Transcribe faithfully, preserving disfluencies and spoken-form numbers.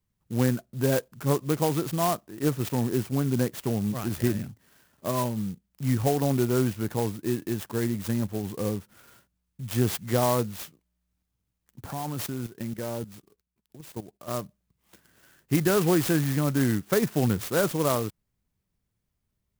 when that, because it's not if a storm, it's when the next storm right, is yeah, hitting. Yeah. Um, you hold on to those because it, it's great examples of just God's promises and God's, what's the, uh, he does what he says he's going to do. Faithfulness. That's what I was